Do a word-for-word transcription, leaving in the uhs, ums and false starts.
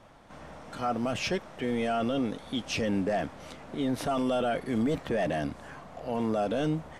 Karmaşık dünyanın içinde insanlara ümit veren, onların